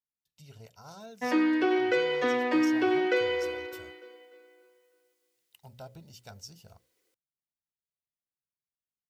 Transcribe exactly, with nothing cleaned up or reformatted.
die real sind, an die man sich besser halten sollte. Und da bin ich ganz sicher.